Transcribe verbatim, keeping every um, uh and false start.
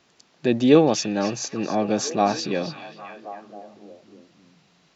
the deal was announced in August last year